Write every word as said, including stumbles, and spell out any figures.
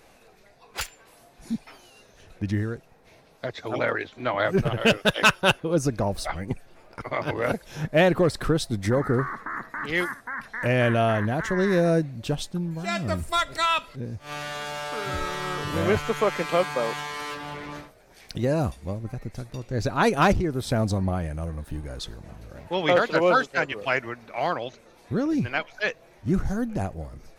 Did you hear it? That's hilarious. No, I have not heard it. It was a golf swing. Oh, really? And, of course, Chris the Joker. You. And, uh, naturally, uh, Justin Brown. Shut the fuck up! Yeah. We missed the fucking tugboat. Yeah, well, we got the tugboat there. So I, I hear the sounds on my end. I don't know if you guys hear them. Right? Well, we oh, heard so the first time you played with Arnold. Really? And that was it. You heard that one.